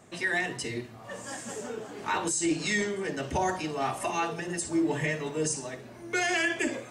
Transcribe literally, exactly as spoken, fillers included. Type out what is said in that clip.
Your attitude. I will see you in the parking lot five minutes. We will handle this like men.